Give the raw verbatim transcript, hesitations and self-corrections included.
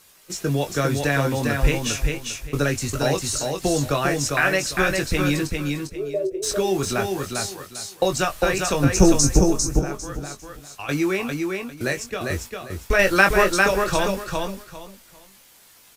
than what goes what down, goes on, down the pitch, on the pitch with the latest, the latest odds, odds, form guides, form guides and expert, and expert opinions. opinions. Score with Ladbrokes. Odds updates on Talk. Are you in? Are you in? Let's go. Let's go. Play at Ladbrokes dot com.